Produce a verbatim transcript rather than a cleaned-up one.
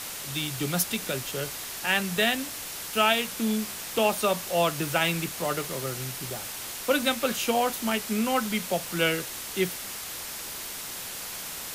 the domestic culture and then try to toss up or design the product according to that. For example, shorts might not be popular if